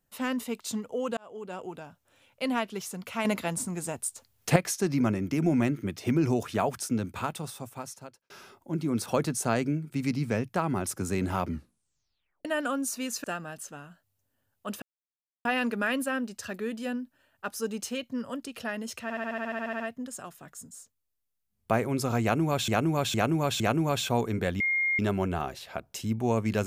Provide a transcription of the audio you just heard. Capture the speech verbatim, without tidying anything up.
Fanfiction oder, oder, oder. Inhaltlich sind keine Grenzen gesetzt. Texte, die man in dem Moment mit himmelhoch jauchzendem Pathos verfasst hat und die uns heute zeigen, wie wir die Welt damals gesehen haben. Wir erinnern uns, wie es damals war. Und feiern gemeinsam die Tragödien, Absurditäten und die Kleinigkeiten des Aufwachsens. Bei unserer Januar-Januar-Januar-Januar-Show im Berliner Monarch hat Tibor wieder